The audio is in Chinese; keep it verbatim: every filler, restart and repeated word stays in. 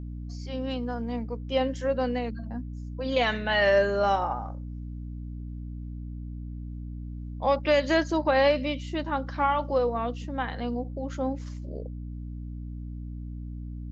幸运的那个编织的那个我也没了。哦，对，这次回 A B 去趟卡尔贵，我要去买那个护身符。